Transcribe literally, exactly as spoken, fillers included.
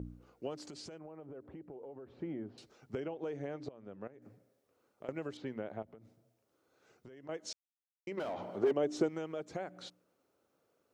wants to send one of their people overseas, they don't lay hands on them, right? I've never seen that happen. They might send an email. They might send them a text.